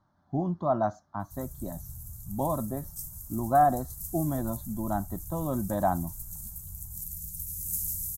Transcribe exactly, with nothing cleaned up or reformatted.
junto a las acequias, bordes, lugares húmedos durante todo el verano.